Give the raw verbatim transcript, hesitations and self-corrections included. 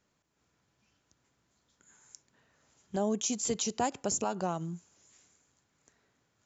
научиться читать по слогам